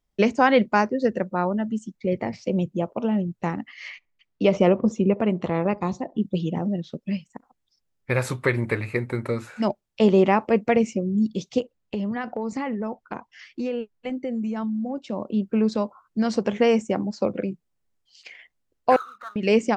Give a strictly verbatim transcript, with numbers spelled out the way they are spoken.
Él estaba en el patio, se trepaba a una bicicleta, se metía por la ventana y hacía lo posible para entrar a la casa y pues ir a donde nosotros estábamos. Era súper inteligente entonces. No, él era, pues parecía un, ni- es que es una cosa loca y él entendía mucho, incluso nosotros le decíamos zorrito, y le decíamos